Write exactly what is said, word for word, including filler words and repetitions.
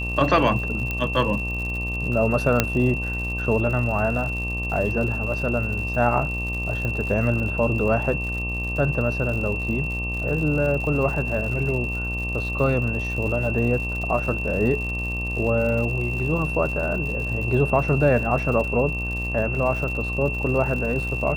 اه طبعا. اه طبعا. لو مثلا في شغلانة معينة عايزة لها مثلا ساعة عشان تتعمل من فرد واحد، فانت مثلا لو تيم ال- كل واحد هيعمله تاسكاية من الشغلانة ديت عشر دقايق، و- وينجزوها في وقت أقل. يعني هينجزوا في عشر دقايق، يعني عشر أفراد هيعملوا عشر تاسكات، كل واحد هيصرف